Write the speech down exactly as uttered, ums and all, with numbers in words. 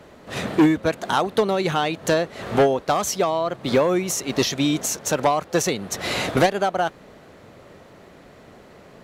über die Autoneuheiten, die dieses Jahr bei uns in der Schweiz zu erwarten sind. Wir werden aber auch